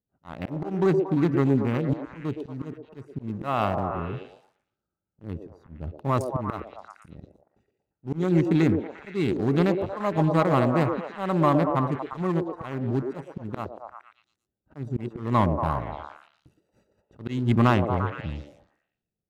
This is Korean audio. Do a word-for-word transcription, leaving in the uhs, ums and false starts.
아, M본부에서 이게 들었는데 이분도 준비했겠습니다. 라고 네, 좋습니다. 고맙습니다. 네. 문영유실님, 테디, 오전에 코로나 검사하러 가는데 하는 마음에 밤새 잠을 잘 못 잤습니다. 한숨이 절로 나옵니다. 저도 이 기분 알죠. 네.